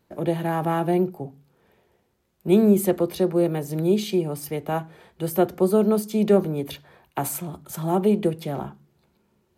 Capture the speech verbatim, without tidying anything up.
odehrává venku. Nyní se potřebujeme z vnějšího světa dostat pozorností dovnitř a z hlavy do těla.